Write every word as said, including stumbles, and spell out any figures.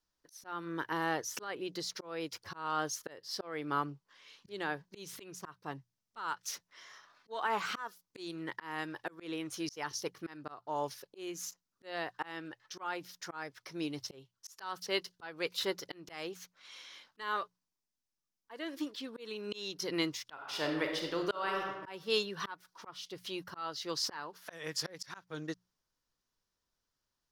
some uh, slightly destroyed cars that, sorry, mum, you know, these things happen. But what I have been um, a really enthusiastic member of is the um, Drive Tribe community, started by Richard and Dave. Now, I don't think you really need an introduction, Richard, although I, I hear you have crushed a few cars yourself. It's, it's happened. It